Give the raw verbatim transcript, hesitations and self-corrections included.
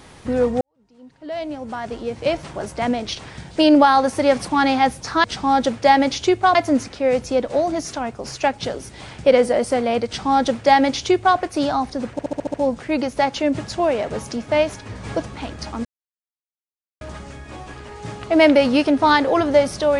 The reward, deemed colonial by the E F F, was damaged. Meanwhile, the city of Tshwane has taken charge of damage to property and security at all historical structures. It has also laid a charge of damage to property after the Paul Kruger statue in Pretoria was defaced with paint on. Remember, you can find all of those stories